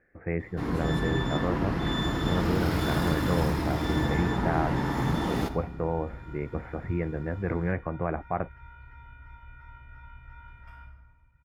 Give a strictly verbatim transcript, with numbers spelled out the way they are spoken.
Fe, sino solamente el desarrollo. Nosotros nos encargamos de todo, o sea, de entrevistas, de puestos, de cosas así, ¿entendés? De reuniones con todas las partes.